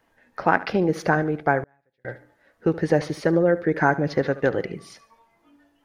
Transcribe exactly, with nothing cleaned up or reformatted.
Clock King is stymied by Ravager, who possesses similar precognitive abilities.